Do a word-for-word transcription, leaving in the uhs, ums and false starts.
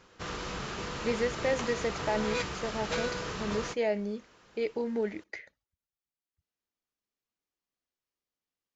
Les espèces de cette famille se rencontrent en Océanie et aux Moluques.